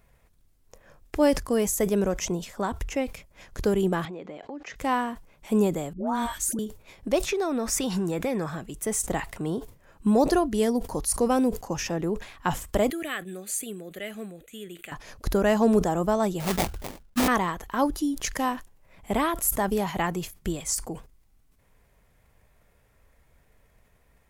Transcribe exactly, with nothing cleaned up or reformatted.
Poetkou je sedemročný chlapček, ktorý má hnedé očká, hnedé vlasy, väčšinou nosí hnedé nohavice s trakmi, modro-bielu kockovanú košeľu a vpredu rád nosí modrého motýlika, ktorého mu darovala jeho babka. Má rád autíčka, rád stavia hrady v piesku.